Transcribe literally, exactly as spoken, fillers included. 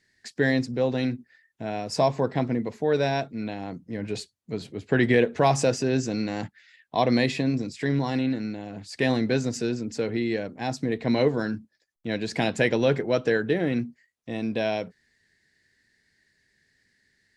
experience building a software company before that, and uh, you know, just was was pretty good at processes and uh, automations and streamlining and uh, scaling businesses. And so he uh, asked me to come over and, you know, just kind of take a look at what they're doing. And uh,